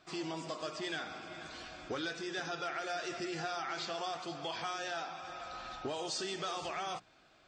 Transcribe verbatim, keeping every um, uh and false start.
في منطقتنا، والتي ذهب على إثرها عشرات الضحايا وأصيب أضعاف